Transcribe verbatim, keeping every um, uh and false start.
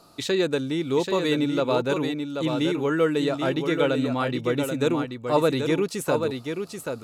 ವಿಷಯದಲ್ಲಿ ಲೋಪವೇನಿಲ್ಲವಾದರೂ ಇಲ್ಲಿ ಒಳ್ಳೊಳ್ಳೆಯ ಅಡಿಗೆಗಳನ್ನು ಮಾಡಿ ಬಡಿಸಿದರೂ ಅವರಿಗೆ ರುಚಿಸದು.